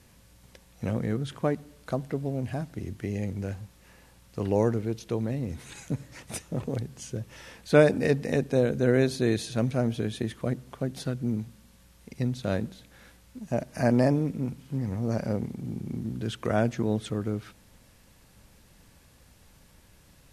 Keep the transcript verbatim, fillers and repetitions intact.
You know, it was quite comfortable and happy being the the lord of its domain. so it's, uh, so it, it, it, there, there is these, sometimes there's these quite quite sudden insights, uh, and then you know that, um, this gradual sort of